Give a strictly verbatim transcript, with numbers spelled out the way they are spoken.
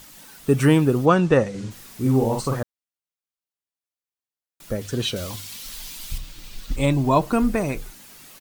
the dream that one day we will also have. Back to the show. And welcome back